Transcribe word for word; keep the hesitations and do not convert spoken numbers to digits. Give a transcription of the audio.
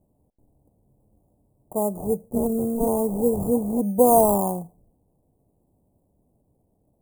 Как же ты меня зазебал!